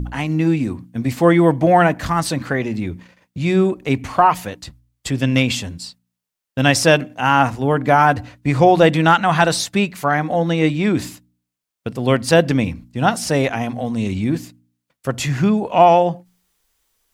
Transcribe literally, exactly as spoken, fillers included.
I knew you, and before you were born, I consecrated you, you a prophet to the nations. Then I said, Ah, Lord God, behold, I do not know how to speak, for I am only a youth. But the Lord said to me, Do not say I am only a youth, for to who all